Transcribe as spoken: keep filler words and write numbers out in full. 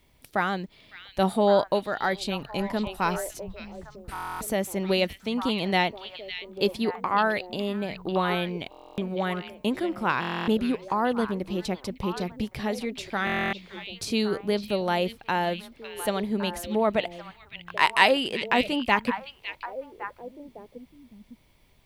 from the whole overarching income cost process and way of thinking, in that if you are in one in one income class, maybe you are living to paycheck to paycheck because you're trying to live the life of someone who makes more. But I I, I think that could